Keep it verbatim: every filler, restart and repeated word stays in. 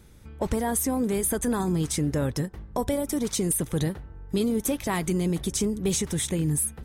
Operasyon ve satın alma için dördü, operatör için sıfırı, menüyü tekrar dinlemek için beşi tuşlayınız.